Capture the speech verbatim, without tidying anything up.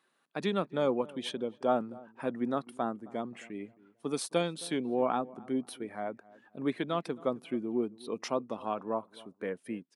I do not know what we should have done had we not found the gum tree, for the stones soon wore out the boots we had, and we could not have gone through the woods or trod the hard rocks with bare feet.